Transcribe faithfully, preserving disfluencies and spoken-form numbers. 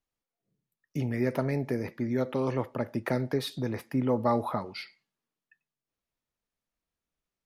Inmediatamente despidió a todos los practicantes del estilo Bauhaus.